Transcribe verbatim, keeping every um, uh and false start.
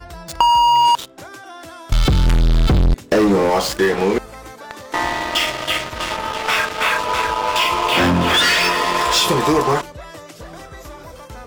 Hey, you wanna watch a scary movie? She's gonna do it, bro.